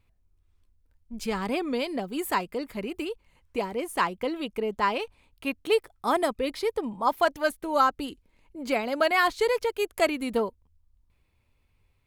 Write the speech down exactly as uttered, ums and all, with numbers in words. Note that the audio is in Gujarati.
જ્યારે મેં નવી સાયકલ ખરીદી ત્યારે સાયકલ વિક્રેતાએ કેટલીક અનપેક્ષિત મફત વસ્તુઓ આપી, જેણે મને આશ્ચર્યચકિત કરી દીધો.